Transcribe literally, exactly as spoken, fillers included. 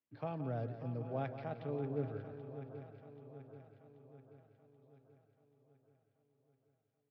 Comrade in the Waikato River.